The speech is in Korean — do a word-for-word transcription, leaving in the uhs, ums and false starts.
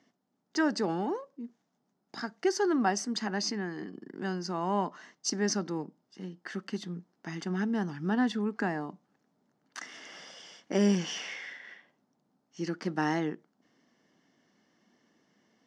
어쩌죠? 밖에서는 말씀 잘하시면서 집에서도 그렇게 좀 말 좀 하면 얼마나 좋을까요? 에이, 이렇게 말